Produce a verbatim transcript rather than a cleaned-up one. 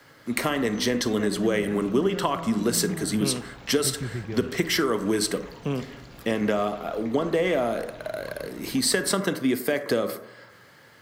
and kind and gentle in his way. And when Willie talked, you listened because he was mm. just the picture of wisdom. Mm. And uh, one day uh, he said something to the effect of,